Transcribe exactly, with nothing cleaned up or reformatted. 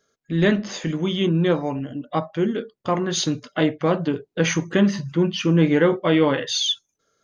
Llant tfelwiyin-nniḍen n Apple qqaren-asent iPad acu kan teddunt s unagraw iOS.